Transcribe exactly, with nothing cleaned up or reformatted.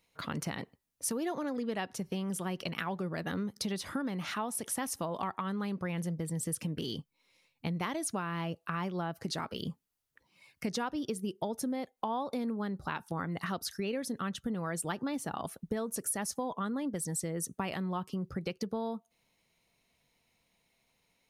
content. So we don't want to leave it up to things like an algorithm to determine how successful our online brands and businesses can be. And that is why I love Kajabi. Kajabi is the ultimate all-in-one platform that helps creators and entrepreneurs like myself build successful online businesses by unlocking predictable,